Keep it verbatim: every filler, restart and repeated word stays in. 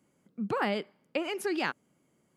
But, and, and so, yeah,